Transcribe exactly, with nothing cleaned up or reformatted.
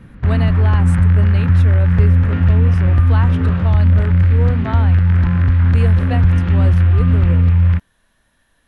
when at last the nature of his proposal flashed upon her pure mind, the effect was withering.